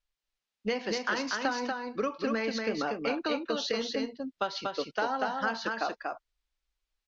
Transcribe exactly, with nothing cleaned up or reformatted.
Neffens Einstein brûkte minsken mar enkele prosenten fan syn totale harsekap.